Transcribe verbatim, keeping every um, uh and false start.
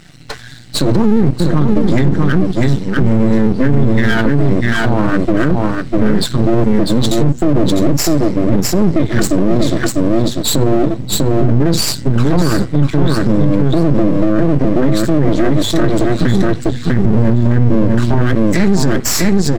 So it's going to get going to get everything out everything out hardware where it's going to be just two folds and something has the reason has the reason so so this card enters the ability the breaks the laser and starts to start to frame when the card exits exits